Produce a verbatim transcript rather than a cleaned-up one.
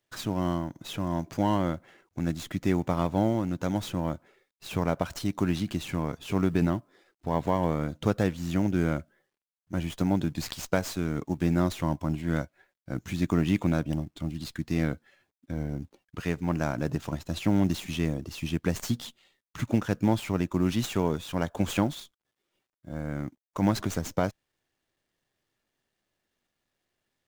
sur un, sur un point euh, qu'on a discuté auparavant, notamment sur, sur la partie écologique et sur, sur le Bénin, pour avoir euh, toi ta vision de, euh, bah justement de, de ce qui se passe euh, au Bénin sur un point de vue euh, plus écologique. On a bien entendu discuté euh, euh, brièvement de la, la déforestation, des sujets, euh, des sujets plastiques, plus concrètement sur l'écologie, sur, sur la conscience. Euh, comment est-ce que ça se passe?